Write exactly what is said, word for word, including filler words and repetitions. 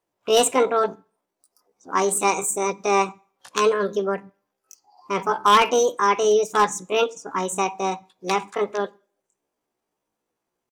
paste control. So I set, set uh, N on keyboard. And for Alt, Alt is used for sprint. So I set uh, left control.